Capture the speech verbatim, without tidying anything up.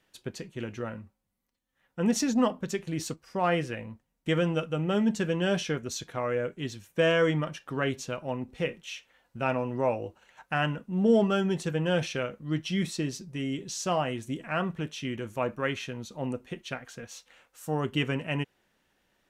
this particular drone. And this is not particularly surprising, given that the moment of inertia of the Sicario is very much greater on pitch than on roll. And more moment of inertia reduces the size, the amplitude of vibrations on the pitch axis for a given energy.